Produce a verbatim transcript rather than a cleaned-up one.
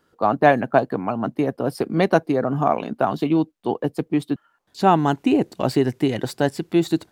joka on täynnä kaiken maailman tietoa. Että se metatiedon hallinta on se juttu, että sä pystyt saamaan tietoa siitä tiedosta, että sä pystyt